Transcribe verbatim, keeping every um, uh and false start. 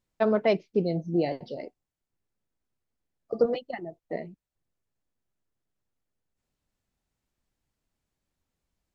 मोटा एक्सपीरियंस भी आ जाए। तो तुम्हें क्या लगता है?